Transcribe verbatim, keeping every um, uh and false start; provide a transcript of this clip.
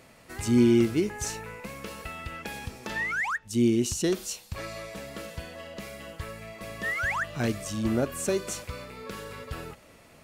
девять, десять, одиннадцать,